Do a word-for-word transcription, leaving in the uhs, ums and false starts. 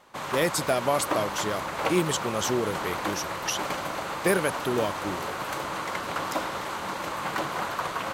ja etsitään vastauksia ihmiskunnan suurimpiin kysymyksiin. Tervetuloa kuulemaan.